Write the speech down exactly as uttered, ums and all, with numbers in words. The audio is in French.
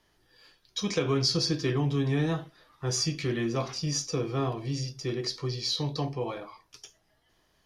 Toute la bonne société londonienne ainsi que les artistes vinrent visiter l'exposition temporaire.